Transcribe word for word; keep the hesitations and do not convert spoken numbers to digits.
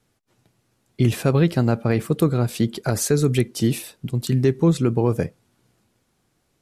Il fabrique un appareil photographique à seize objectifs dont il dépose le brevet.